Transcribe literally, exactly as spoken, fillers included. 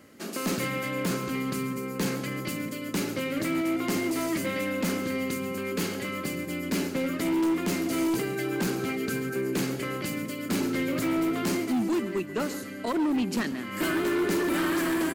vuit vuit dos, Ono Mitjana.